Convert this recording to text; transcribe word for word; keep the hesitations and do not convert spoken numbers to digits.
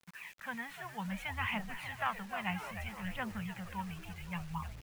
可能是我们现在还不知道的未来世界的任何一个多媒体的样貌。